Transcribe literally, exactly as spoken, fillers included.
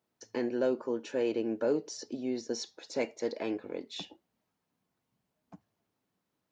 and local trading boats use this protected anchorage.